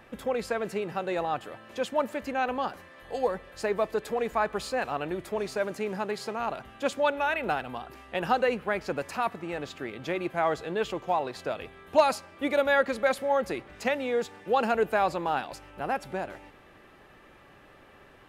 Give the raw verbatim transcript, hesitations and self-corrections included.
twenty seventeen Hyundai Elantra, just one hundred fifty-nine dollars a month. Or save up to twenty-five percent on a new twenty seventeen Hyundai Sonata, just one hundred ninety-nine dollars a month. And Hyundai ranks at the top of the industry in J D Power's initial quality study. Plus, you get America's best warranty, ten years, one hundred thousand miles. Now that's better.